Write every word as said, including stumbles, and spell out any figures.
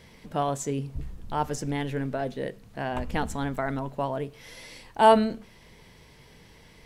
Policy, Office of Management and Budget, uh, Council on Environmental Quality. Um,